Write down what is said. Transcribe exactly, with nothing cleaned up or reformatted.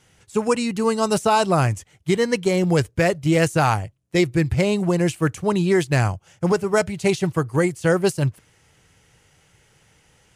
So what are you doing on the sidelines? Get in the game with BetDSI. They've been paying winners for twenty years now, and with a reputation for great service and